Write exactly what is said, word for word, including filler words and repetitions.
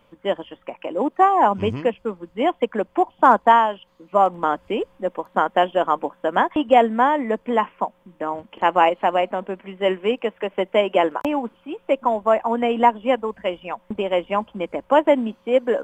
dire jusqu'à quelle hauteur, mais mm-hmm. ce que je peux vous dire, c'est que le pourcentage va augmenter, le pourcentage de remboursement, également le plafond. Donc, ça va être, ça va être un peu plus élevé que ce que c'était également. Et aussi, c'est qu'on va, on a élargi à d'autres régions. Des régions qui n'étaient pas admissibles